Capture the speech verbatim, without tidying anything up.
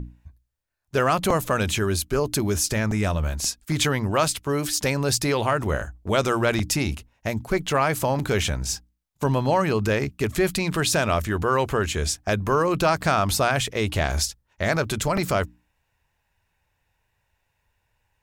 Their outdoor furniture is built to withstand the elements, featuring rust-proof stainless steel hardware, weather-ready teak, and quick-dry foam cushions. For Memorial Day, get fifteen percent off your Burrow purchase at burrow.com slash ACAST and up to twenty-five percent